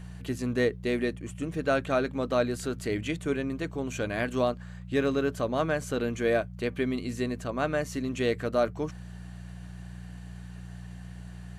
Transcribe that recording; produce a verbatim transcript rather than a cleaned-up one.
Merkezinde Devlet Üstün Fedakarlık Madalyası tevcih töreninde konuşan Erdoğan, yaraları tamamen sarıncaya, depremin izlerini tamamen silinceye kadar koş